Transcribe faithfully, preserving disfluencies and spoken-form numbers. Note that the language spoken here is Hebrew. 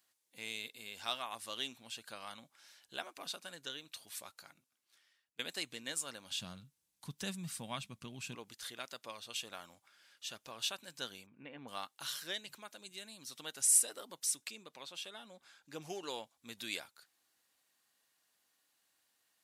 הר העברים כמו שקראנו, למה פרשת הנדרים תכופה כאן? באמת אבן עזרא למשל כותב מפורש בפירוש שלו בתחילת הפרשה שלנו, שהפרשת נדרים נאמרה אחרי נקמת המדיינים. זאת אומרת, הסדר בפסוקים בפרשה שלנו גם הוא לא מדויק.